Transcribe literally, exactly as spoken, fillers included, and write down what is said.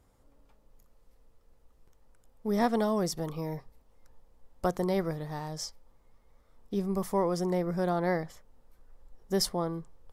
We haven't always been here, but the neighborhood has. Even before it was a neighborhood on Earth. This one